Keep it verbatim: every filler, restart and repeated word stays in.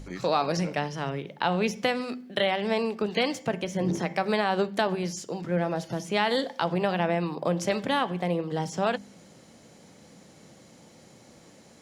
Uau, doncs encara s'avui. Avui estem realment contents perquè sense cap mena de dubte avui és un programa especial. Avui no gravem on sempre, avui tenim la sort